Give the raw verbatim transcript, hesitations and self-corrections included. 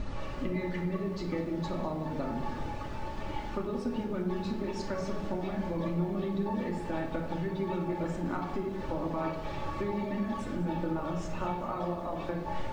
and you're committed to getting to all of them. For those of you who are new to the espresso format, what we normally do is that Doctor Hügi will give us an update for about thirty minutes, and then the last half hour of the